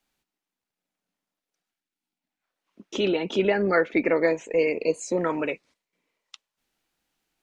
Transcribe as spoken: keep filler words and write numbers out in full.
Cillian, Cillian Murphy creo que es, eh, es su nombre.